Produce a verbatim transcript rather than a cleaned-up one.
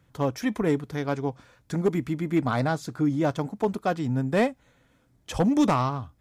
트리플 A부터 해가지고 등급이 비비비 마이너스 그 이하 정库펀드까지 있는데 전부 다